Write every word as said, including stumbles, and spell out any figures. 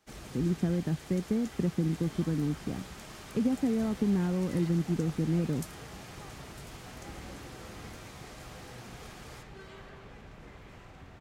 Elizabeth Astete presentó su renuncia. Ella se había vacunado el veintidós de enero.